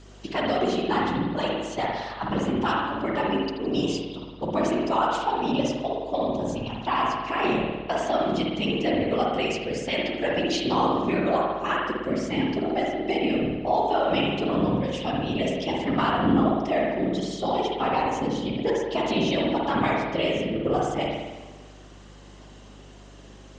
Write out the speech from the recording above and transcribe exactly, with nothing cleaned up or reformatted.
Indicadores de inadimplência apresentaram comportamento misto. O percentual de famílias com contas em atraso caiu, passando de trinta vírgula três por cento para vinte e nove vírgula quatro por cento no mesmo período. Houve aumento no número de famílias que afirmaram não ter condições de pagar essas dívidas, que atingiu um patamar de treze vírgula sete por cento.